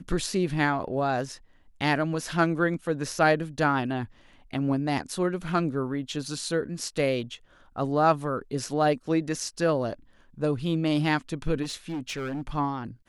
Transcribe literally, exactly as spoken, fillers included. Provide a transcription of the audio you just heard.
perceive how it was. Adam was hungering for the sight of Dinah, and when that sort of hunger reaches a certain stage, a lover is likely to still it, though he may have to put his future in pawn.